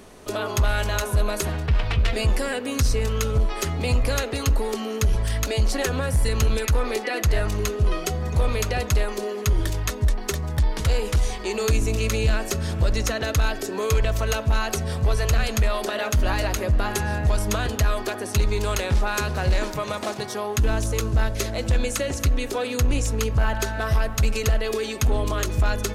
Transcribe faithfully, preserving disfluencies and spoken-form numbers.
Mama na samasa menka bin shemu menka bin komu menchire masemu me come dadamu come dadamu. Hey, you know easy give me heart, but each other back tomorrow they fall apart. Was a nightmare but I fly like a bat. Cause man down got us living on a park. I learn from my partner shoulder sing back and try me sense fit before you miss me bad. My heart big like the way you call man fat.